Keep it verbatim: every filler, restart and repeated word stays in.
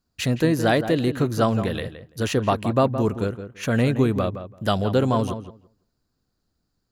अशे थंय जायते लेखक जावन गेले, जशे बाकीबाब बोरकर, शणै गोंयबाब, दामोदर मावजो.